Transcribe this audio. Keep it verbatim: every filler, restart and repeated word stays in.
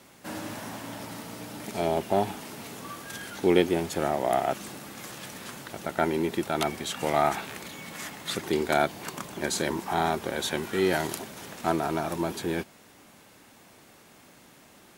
apa kulit yang jerawat. Katakan ini ditanam di sekolah setingkat S M A atau S M P yang anak-anak remajanya